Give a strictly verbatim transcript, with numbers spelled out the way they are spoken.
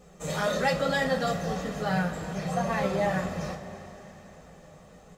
Um, regular na daw po siya sa, sa haya.